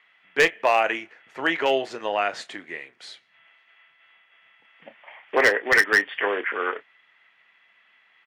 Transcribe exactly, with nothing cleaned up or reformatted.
Big body, three goals in the last two games. What a what a great story for